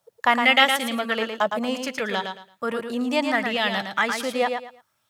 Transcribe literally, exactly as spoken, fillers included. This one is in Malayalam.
കന്നഡ സിനിമകളിൽ അഭിനയിച്ചിട്ടുള്ള ഒരു ഇന്ത്യൻ നടിയാണ് ഐശ്വര്യ